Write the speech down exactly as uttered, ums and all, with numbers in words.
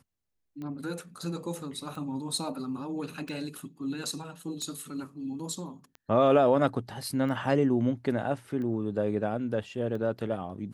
أنا بداية القصيدة كفر بصراحة. الموضوع صعب لما أول حاجة ليك في الكلية صباح الفل صفر. لا الموضوع صعب. اه لا، وانا كنت حاسس ان انا حالل وممكن اقفل، وده يا جدعان ده الشعر ده طلع عبيط